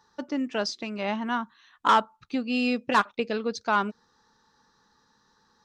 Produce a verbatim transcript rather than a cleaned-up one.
बहुत इंटरेस्टिंग है, है ना? आप क्योंकि प्रैक्टिकल कुछ काम